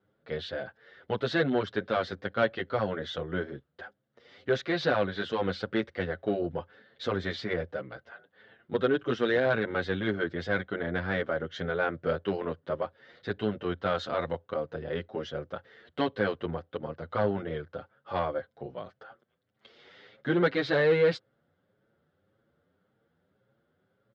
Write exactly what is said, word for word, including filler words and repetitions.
kesää, mutta sen muistin taas, että kaikki kaunis on lyhyttä. Jos kesä olisi Suomessa pitkä ja kuuma, se olisi sietämätön. Mutta nyt kun se oli äärimmäisen lyhyt ja särkyneenä häivähdyksenä lämpöä tuhnuttava, se tuntui taas arvokkaalta ja ikuiselta, toteutumattomalta, kauniilta haavekuvalta. Kylmä kesä ei estä